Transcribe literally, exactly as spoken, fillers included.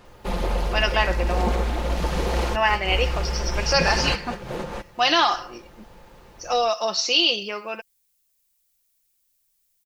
Bueno, claro que no, no van a tener hijos esas personas. Bueno, o, o sí, yo conozco